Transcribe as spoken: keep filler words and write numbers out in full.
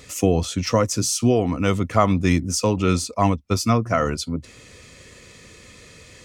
force who tried to swarm and overcome the, the soldiers' armored personnel carriers.